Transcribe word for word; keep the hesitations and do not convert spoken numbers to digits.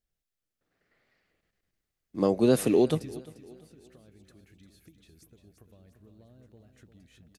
موجودة في الأوضة.